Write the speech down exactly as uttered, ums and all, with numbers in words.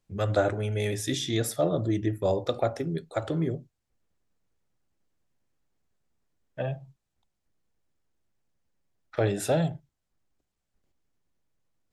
Mandaram um e-mail esses dias falando ida e volta quatro mil. quatro mil. É, pois é.